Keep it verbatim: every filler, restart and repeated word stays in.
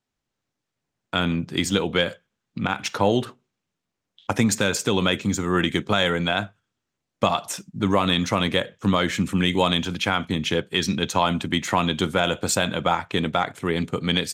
and he's a little bit match cold. I think there's still the makings of a really good player in there, but the run-in trying to get promotion from League One into the Championship isn't the time to be trying to develop a centre-back in a back three and put minutes